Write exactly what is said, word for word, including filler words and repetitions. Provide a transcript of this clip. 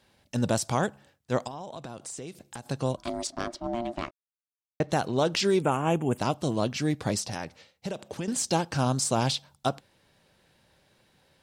And the best part? They're all about safe, ethical, and responsible manufacturing. Get that luxury vibe without the luxury price tag. Hit up quince.com slash up.